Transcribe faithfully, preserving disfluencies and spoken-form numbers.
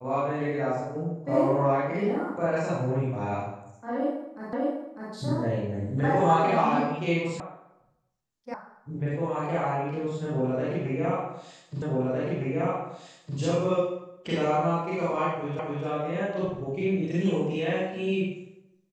हवा में लेके जा सकूं और फिर उड़ा के, गया। पर ऐसा हो नहीं पाया। अरे अरे अच्छा। नहीं नहीं, मेरे को अरे वहां के नहीं। आर्मी के उस क्या? मेरे को वहां के आर्मी के उसने बोला था कि भैया ने बोला था कि भैया जब केदारनाथ के कपाट खुल जा, खुल जाते हैं तो बुकिंग इतनी होती है कि